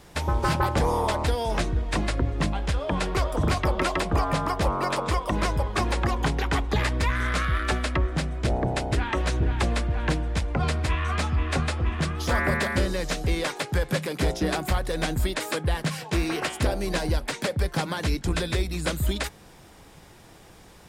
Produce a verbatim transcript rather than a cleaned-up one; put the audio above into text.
I'm fat and unfit for that. Hey, stamina, yeah, pepe kamade. To the ladies, I'm sweet.